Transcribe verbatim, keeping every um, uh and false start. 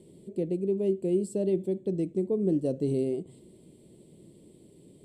Category wise कई सारे effect देखने को मिल जाते हैं।